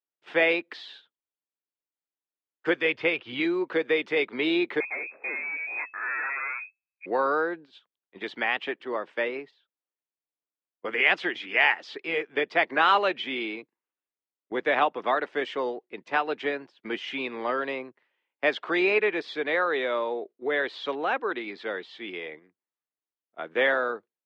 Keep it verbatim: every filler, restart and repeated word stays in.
fakes? Could they take you? Could they take me? Could words and just match it to our face? Well, the answer is yes. It, the technology, with the help of artificial intelligence, machine learning, has created a scenario where celebrities are seeing uh, their